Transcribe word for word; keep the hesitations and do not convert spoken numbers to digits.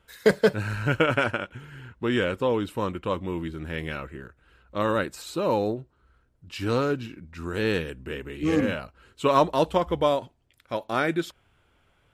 But yeah, it's always fun to talk movies and hang out here. All right, so Judge Dredd, baby, yeah. Mm. So I'll, I'll talk about how I dis-